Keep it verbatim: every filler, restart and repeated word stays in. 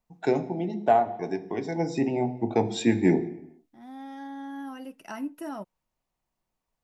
o campo militar, para depois elas irem para o campo civil. Ah, olha. que- Ah, então.